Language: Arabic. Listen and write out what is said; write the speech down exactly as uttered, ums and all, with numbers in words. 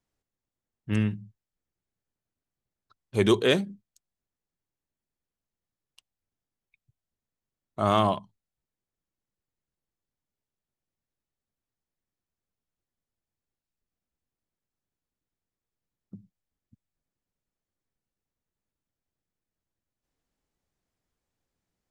امم هدوء ايه؟ اه.